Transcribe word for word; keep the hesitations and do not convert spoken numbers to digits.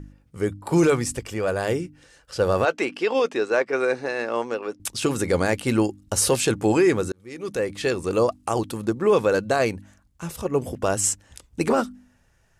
וכולם מסתכלים עליי. עכשיו עבדתי, הכירו אותי, אז זה היה כזה, עומר, שוב, זה גם היה כאילו הסוף של פורים, אז הבינו את ההקשר, זה לא out of the blue, אבל עדיין, אף אחד לא מחופש, נגמר.